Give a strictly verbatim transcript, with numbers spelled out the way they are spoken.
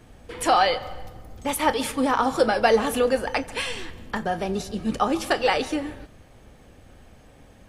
Toll. Das habe ich früher auch immer über Laszlo gesagt. Aber wenn ich ihn mit euch vergleiche...